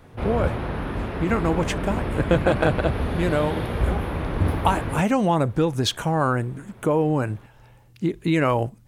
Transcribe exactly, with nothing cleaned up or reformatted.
boy, you don't know what you got yet. You know, I, I don't want to build this car and go and, you, you know,